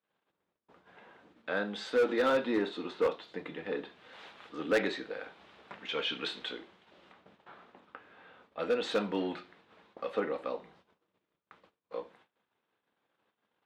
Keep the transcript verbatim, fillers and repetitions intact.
And so the idea sort of starts to think in your head, there's a legacy there, which I should listen to. I then assembled a photograph album of